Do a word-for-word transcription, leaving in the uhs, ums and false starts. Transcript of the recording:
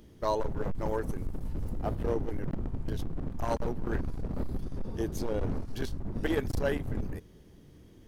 all over up north, and I've drove in it just all over, and it's uh, just being safe and